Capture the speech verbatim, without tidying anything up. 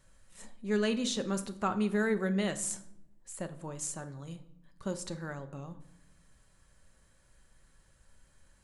"Your ladyship must have thought me very remiss," said a voice suddenly, close to her elbow.